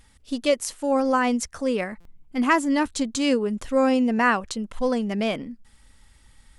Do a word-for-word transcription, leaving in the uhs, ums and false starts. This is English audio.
He gets four lines clear and has enough to do in throwing them out and pulling them in.